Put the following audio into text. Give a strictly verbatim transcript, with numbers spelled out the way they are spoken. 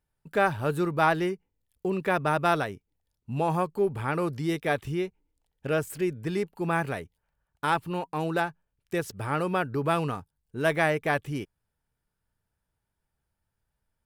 उनका हजुरबाले उनका बाबालाई महको भाँडो दिएका थिए र श्री दिलीप कुमारलाई आफ्नो औँला त्यस भाँडोमा डुबाउन लगाएका थिए।